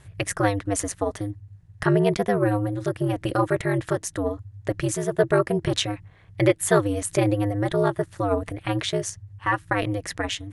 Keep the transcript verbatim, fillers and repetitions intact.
exclaimed Missus Fulton, coming into the room and looking at the overturned footstool, the pieces of the broken pitcher, and at Sylvia standing in the middle of the floor with an anxious, half-frightened expression.